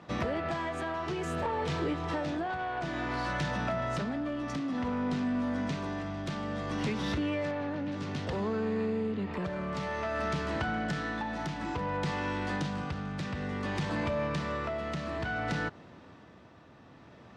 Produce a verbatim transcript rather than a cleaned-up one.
Goodbyes always start with hellos. Someone need to know if you're here or to go.